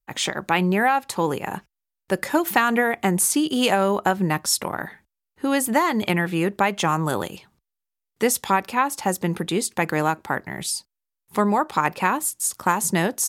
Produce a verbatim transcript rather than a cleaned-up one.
lecture by Nirav Tolia, the co-founder and C E O of Nextdoor, who is then interviewed by John Lilly. This podcast has been produced by Greylock Partners. For more podcasts, class notes,